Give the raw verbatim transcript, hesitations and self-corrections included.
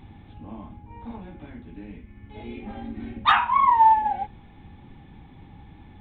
Strong. Call Empire today. eight hundred